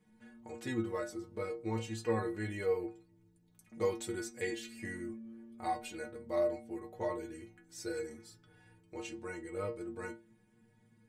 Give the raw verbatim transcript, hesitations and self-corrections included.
on T V devices. But once you start a video, go to this H Q option at the bottom for the quality settings. Once you bring it up, it'll bring